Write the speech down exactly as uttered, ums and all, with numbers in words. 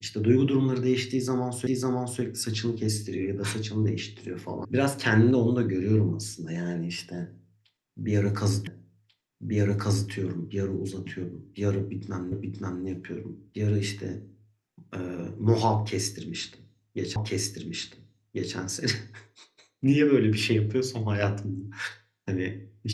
İşte duygu durumları değiştiği zaman sürekli zaman sürekli saçını kestiriyor ya da saçını değiştiriyor falan. Biraz kendimde onu da görüyorum aslında. Yani işte bir ara kazıt bir ara kazıtıyorum, bir ara uzatıyorum, bir ara bitmem ne bitmem ne yapıyorum. Bir ara işte e, mohawk kestirmiştim. Geçen kestirmiştim. Geçen sene. Niye böyle bir şey yapıyorsam hayatımda. Hani